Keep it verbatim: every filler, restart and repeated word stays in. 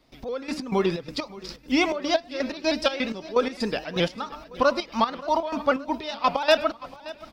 പോലീസിന് മൊഴി ലഭിച്ചു. ഈ മൊഴിയെ കേന്ദ്രീകരിച്ചായിരുന്നു പോലീസിന്റെ അന്വേഷണം. പ്രതി മനഃപൂർവ്വം പെൺകുട്ടിയെ അപായപ്പെടുത്തി